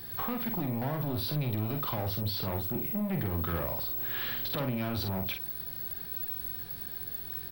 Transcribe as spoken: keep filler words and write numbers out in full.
perfectly marvelous singing duo that calls themselves the Indigo Girls, starting out as an alternative